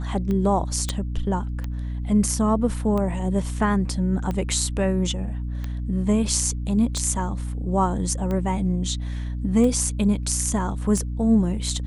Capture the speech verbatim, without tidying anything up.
had lost her pluck and saw before her the phantom of exposure. This in itself was a revenge. This in itself was almost